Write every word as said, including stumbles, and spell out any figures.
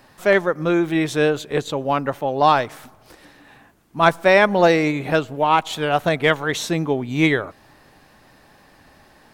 Favorite movies is It's a Wonderful Life. My family has watched it, I think, every single year.